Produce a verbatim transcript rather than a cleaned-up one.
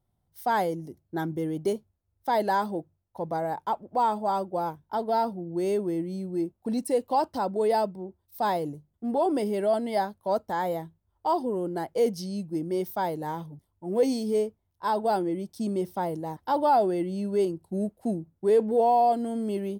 faịlụ na mberede. Faịlụ ahụ kọbara akpụkpọ ahụ agụ a agụ ahụ wee were iwe kulite ka ọ tagbuo ya bụ faịlụ. Mgbe o meghere ọnụ ya ka ọ taa ya, ọ hụrụ na eji igwe mee faịlụ ahụ. O nweghị ihe agụ a nwere ike ime faịlụ a. Agụ a were iwe nke ukwuu wee gbuo ọnụ mmiri